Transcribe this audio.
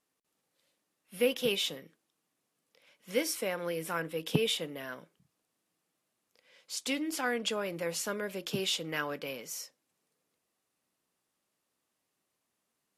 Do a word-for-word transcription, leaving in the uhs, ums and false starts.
Vacation. This family is on vacation now. Students are enjoying their summer vacation nowadays.